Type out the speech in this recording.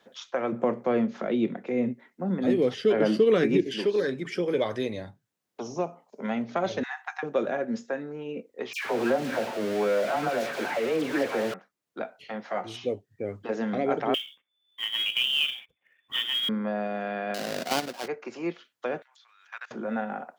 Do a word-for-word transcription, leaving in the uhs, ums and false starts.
تشتغل بارت تايم في أي مكان، المهم إن أنت أيوه الشغل تشتغل الشغل تجيب هيجيب الشغل فلوس. هيجيب شغل بعدين يعني. بالضبط، ما ينفعش إن أيوه. أنت تفضل قاعد مستني شغلانتك وأملك في الحياة ييجي لك راتب، لأ ما ينفعش، بالضبط آه. لازم أنا برضه أتعلم أعمل حاجات كتير لغاية ما أوصل للهدف اللي أنا